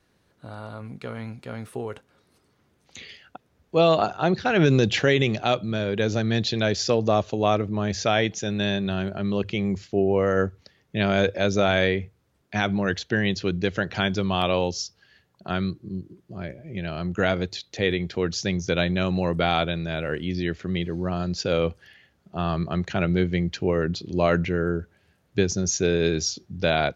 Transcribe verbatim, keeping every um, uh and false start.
um, going going forward? Well, I'm kind of in the trading up mode. As I mentioned, I sold off a lot of my sites, and then I'm looking for, you know, as I have more experience with different kinds of models, I'm, I, you know, I'm gravitating towards things that I know more about and that are easier for me to run. So um, I'm kind of moving towards larger businesses that